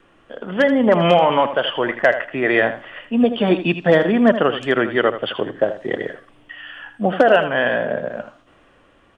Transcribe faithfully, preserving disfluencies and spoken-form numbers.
δεν είναι μόνο τα σχολικά κτίρια, είναι και η περίμετρος γύρω-γύρω από τα σχολικά κτίρια. Μου φέρανε